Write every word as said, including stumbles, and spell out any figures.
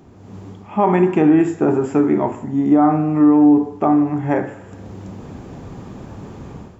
how many calories does a serving of Yang Rou Tang have